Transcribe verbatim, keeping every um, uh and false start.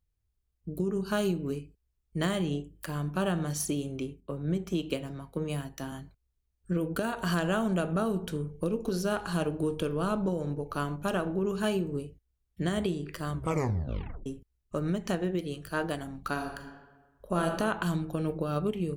g'oruhairwe nari Kampala Masindi omu miti igana makumi ataano. Ruga aha roundabout orikuza aha ruguuto rwa Bombo Kampala g'oruhairwe nari Kampala omu mita bibiri nkaaga na mukaaga. Kwata aha mukono gwa buryo